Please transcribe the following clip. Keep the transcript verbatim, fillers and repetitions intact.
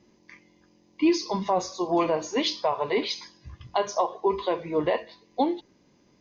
Dies umfasst sowohl das sichtbare Licht als auch Ultraviolett- und